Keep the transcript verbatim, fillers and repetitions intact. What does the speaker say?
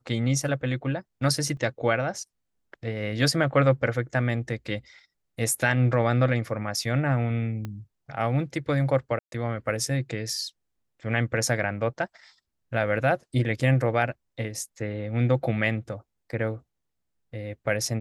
que inicia la película. No sé si te acuerdas. Eh, yo sí me acuerdo perfectamente que están robando la información a un, a un tipo de un corporativo, me parece que es una empresa grandota, la verdad, y le quieren robar este un documento, creo, eh, parece